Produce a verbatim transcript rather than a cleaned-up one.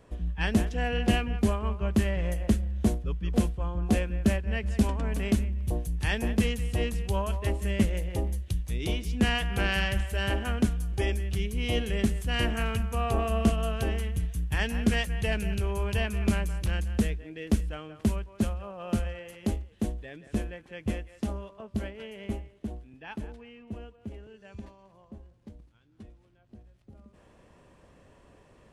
and tell them go go there. The people found them dead next morning, and this is what they said. Each night my son been killing sound boy, and make them know them must not take this sound for toy. Them selector get so afraid that we will kill them all.